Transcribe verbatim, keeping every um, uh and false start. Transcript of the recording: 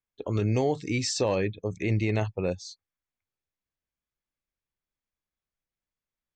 on the northeast side of Indianapolis.